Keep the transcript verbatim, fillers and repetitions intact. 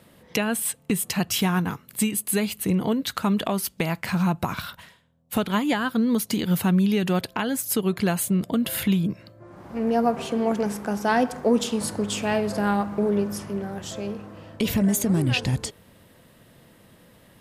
Das ist Tatjana. Sie ist sechzehn und kommt aus Bergkarabach. Vor drei Jahren musste ihre Familie dort alles zurücklassen und fliehen. Ich vermisse meine Stadt.